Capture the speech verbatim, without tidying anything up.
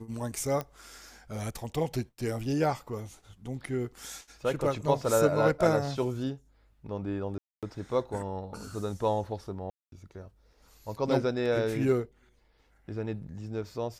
moins que ça. Euh, à trente ans, t'es, t'es un vieillard, quoi. Donc, euh, C'est je vrai sais que quand pas, tu non, penses à la, ça à la, m'aurait à la pas. survie dans des, dans des autres époques, on, ça donne pas forcément, c'est clair. Encore dans les Non. années, Et euh, puis, euh, les années mille neuf cents,